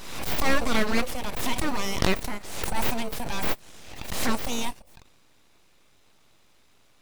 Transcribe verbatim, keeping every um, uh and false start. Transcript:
So that I want you to take away after listening to this healthy